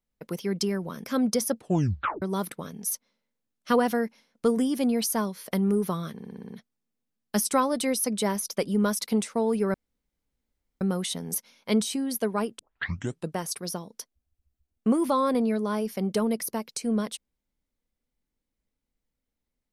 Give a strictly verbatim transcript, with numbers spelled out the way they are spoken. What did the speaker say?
with your dear one, come disappoint your loved ones. However, believe in yourself and move on. Astrologers suggest that you must control your emotions and choose the right to get the best result. Move on in your life and don't expect too much